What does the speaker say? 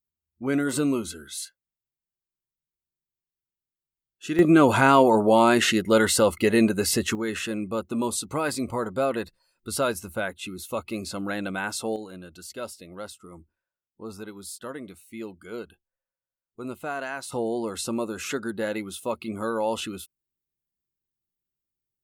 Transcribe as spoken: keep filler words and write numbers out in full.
Winners and losers. She didn't know how or why she had let herself get into this situation, but the most surprising part about it, besides the fact she was fucking some random asshole in a disgusting restroom, was that it was starting to feel good. When the fat asshole or some other sugar daddy was fucking her, all she was